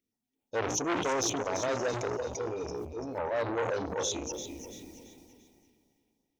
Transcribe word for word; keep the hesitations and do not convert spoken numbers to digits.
El fruto es una malla que procede de un ovario en pocillo.